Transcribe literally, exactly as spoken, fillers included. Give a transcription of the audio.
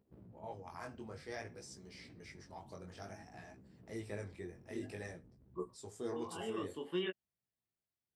اه هو عنده مشاعر بس مش مش مش معقده، مشاعر آه، اي كلام كده، اي كلام. صوفيا، روبوت ايوه صوفيا. صوفيا